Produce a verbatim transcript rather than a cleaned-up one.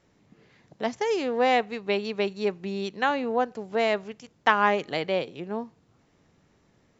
last time you wear a bit baggy baggy a bit now you want to wear everything tight like that you know